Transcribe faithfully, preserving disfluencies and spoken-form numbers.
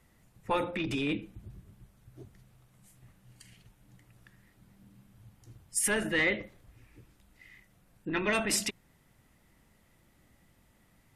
for P D A such that number of states